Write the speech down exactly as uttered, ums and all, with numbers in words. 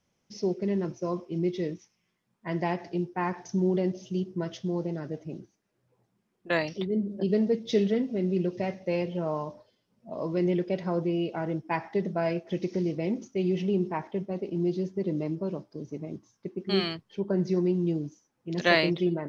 soak in and absorb images, and that impacts mood and sleep much more than other things. Right. Even even with children, when we look at their uh, uh, when they look at how they are impacted by critical events, they're usually impacted by the images they remember of those events, typically mm. through consuming news in a right. secondary manner.